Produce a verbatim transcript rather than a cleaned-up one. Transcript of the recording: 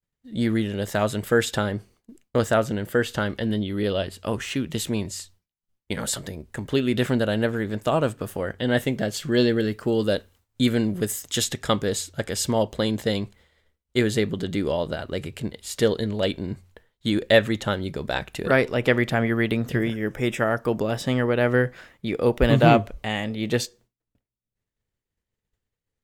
you read it a thousand first time, or a thousand and first time, and then you realize, oh shoot, this means, you know, something completely different that I never even thought of before. And I think that's really, really cool that even with just a compass, like a small plain thing, it was able to do all that. Like it can still enlighten you every time you go back to it. Right, like every time you're reading through your patriarchal blessing or whatever, you open it mm-hmm. up and you just